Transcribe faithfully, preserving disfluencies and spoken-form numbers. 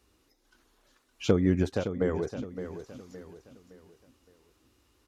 So you just have to bear with me.